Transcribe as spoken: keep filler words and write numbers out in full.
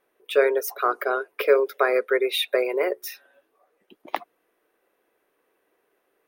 Jonas Parker killed by a British bayonet.